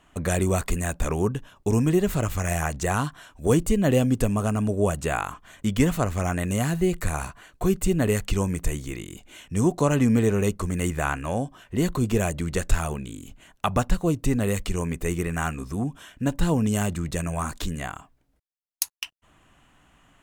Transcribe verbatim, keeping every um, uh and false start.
Ngari wa Kenyatta Road urumirire barabara ya nja gwa itĩna rĩa mita magana mũgwanja, ingĩra barabara nene ya Thika kwa itĩna rĩa kilomita igĩrĩ. Nĩ gũkora riumĩrĩro rĩa ikũmi na ithano rĩa kũingĩra Juja taũni, ambata kwa itĩna rĩa kilomita igĩrĩ na nuthu na taũni ya Juja na wakinya.